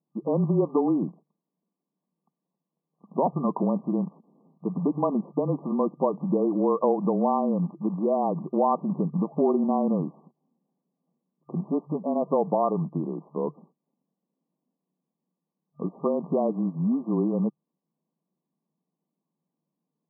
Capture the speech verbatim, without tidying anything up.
the envy of the league. It's also no coincidence that the big money spenders for the most part today were oh, the Lions, the Jags, Washington, the forty-niners. Consistent N F L bottom feeders, folks. Those franchises usually, and